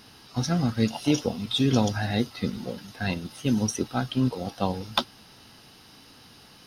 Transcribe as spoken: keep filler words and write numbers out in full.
我想話佢知皇珠路係喺屯門，但係唔知有冇小巴經嗰度